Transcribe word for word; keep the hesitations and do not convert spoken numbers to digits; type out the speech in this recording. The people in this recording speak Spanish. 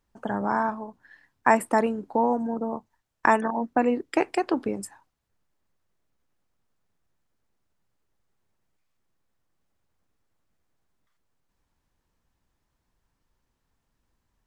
trabajo, a estar incómodo, a no salir. ¿Qué, qué tú piensas?